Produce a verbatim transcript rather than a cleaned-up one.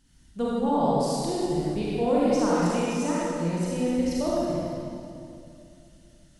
The wall stood there before his eyes exactly as he had bespoken it.